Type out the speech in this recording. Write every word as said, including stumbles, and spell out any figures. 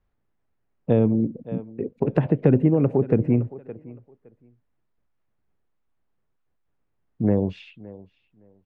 أم، فوق تحت ال تلاتين ولا فوق ال تلاتين؟ ماشي.